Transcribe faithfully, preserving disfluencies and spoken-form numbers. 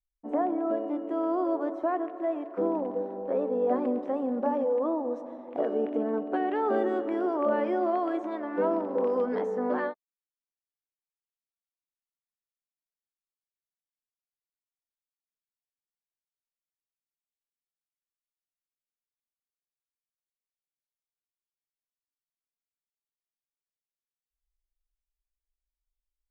Tell you what to do, but try to play it cool. Baby, I ain't playing by your rules. Everything look better with a view. Why you always in the mood, messing around?